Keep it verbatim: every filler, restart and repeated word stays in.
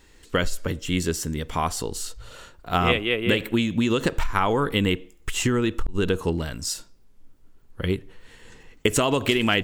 expressed by Jesus and the apostles. Um, yeah, yeah, yeah. Like we, we look at power in a purely political lens, right? It's all about getting my